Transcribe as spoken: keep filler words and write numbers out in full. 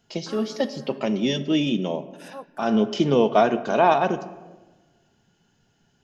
化粧下地とかに ユーブイ の、そうか。あの機能があるから、ある